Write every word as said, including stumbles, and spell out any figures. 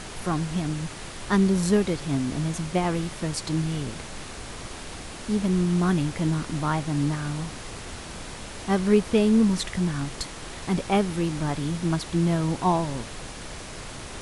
from him and deserted him in his very first need. Even money cannot buy them now. Everything must come out, and everybody must know all.